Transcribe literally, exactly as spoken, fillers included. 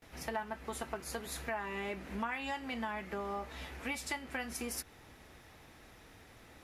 Salamat po sa pag-subscribe. Marion Minardo, Christian Francisco,